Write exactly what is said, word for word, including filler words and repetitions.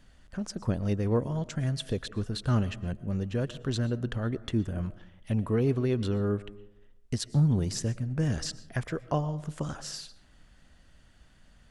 Consequently, they were all transfixed with astonishment when the judges presented the target to them and gravely observed, "It's only second best, after all the fuss."